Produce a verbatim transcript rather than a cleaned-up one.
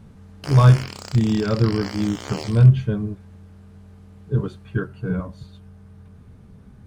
Like the other reviews have mentioned, it was pure chaos.